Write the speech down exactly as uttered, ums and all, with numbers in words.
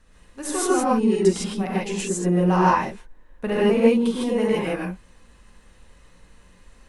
This was not needed to keep my interest in them alive, but it made me keener than ever.